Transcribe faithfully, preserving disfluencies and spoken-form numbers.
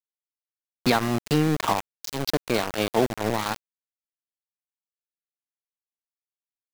任天堂展出嘅遊戲好唔好玩？